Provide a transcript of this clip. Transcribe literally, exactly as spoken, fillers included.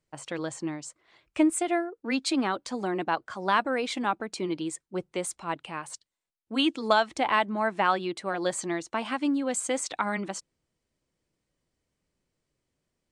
Podcaster listeners, consider reaching out to learn about collaboration opportunities with this podcast. We'd love to add more value to our listeners by having you assist our investors.